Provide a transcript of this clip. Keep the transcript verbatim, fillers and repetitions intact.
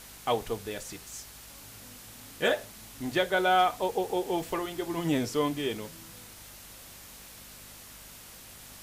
out of their seats. Eh? Njagala o o o following bulungi ensonga eno.